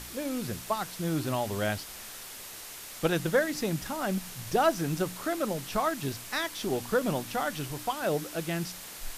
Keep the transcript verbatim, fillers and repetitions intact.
News and Fox News and all the rest. But at the very same time, dozens of criminal charges, actual criminal charges, were filed against